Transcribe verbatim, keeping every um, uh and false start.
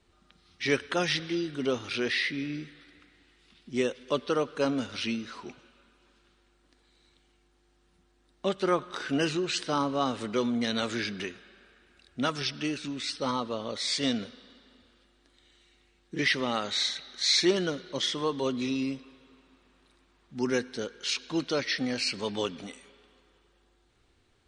že každý, kdo hřeší, je otrokem hříchu. Otrok nezůstává v domě navždy. Navždy zůstává syn. Když vás syn osvobodí, budete skutečně svobodní.